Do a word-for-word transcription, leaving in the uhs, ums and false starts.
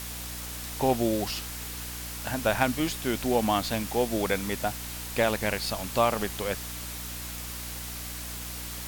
kovuus, hän, tai hän pystyy tuomaan sen kovuuden, mitä Calgaryssa on tarvittu, että